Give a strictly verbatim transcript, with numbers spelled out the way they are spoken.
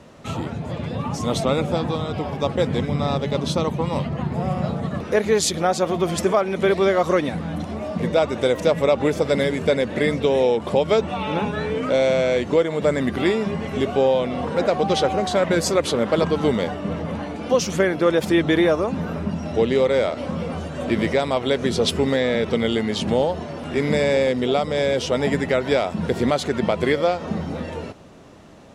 Στην Αυστραλία ήρθα το ογδόντα πέντε, ήμουνα δεκατεσσάρων χρονών. Έρχεσαι συχνά σε αυτό το φεστιβάλ, είναι περίπου δέκα χρόνια. Κοιτάτε, τελευταία φορά που ήρθα ήταν πριν το COVID. Ναι. Ε, η κόρη μου ήταν μικρή. Λοιπόν, μετά από τόσα χρόνια ξαναπεριστρέψαμε, πάλι να το δούμε. Πώς σου φαίνεται όλη αυτή η εμπειρία εδώ? Πολύ ωραία. Ειδικά άμα βλέπεις, ας πούμε, τον ελληνισμό, είναι, μιλάμε, σου ανοίγει την καρδιά. Και θυμάσαι και την πατρίδα.